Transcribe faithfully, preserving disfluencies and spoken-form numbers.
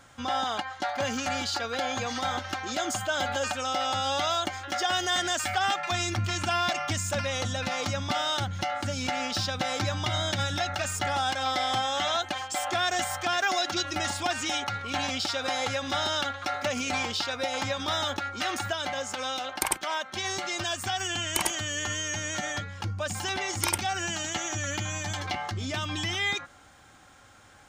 ما کهيري شوي يما يم ستا د زړه جانا نستا په انتظار کې سوي لوي يما زيري شوي يما لکه سکارا سکار سکار وجود می سوځي يري شوي يما کهيري شوي يما يم ستا د زړه قاتل دی نظر پس وی